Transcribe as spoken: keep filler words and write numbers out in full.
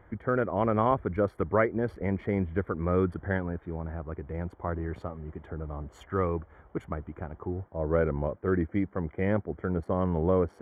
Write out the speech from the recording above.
You turn it on and off, adjust the brightness, and change different modes. Apparently, if you want to have like a dance party or something, you could turn it on strobe, which might be kind of cool. All right, I'm about thirty feet from camp. We'll turn this on the lowest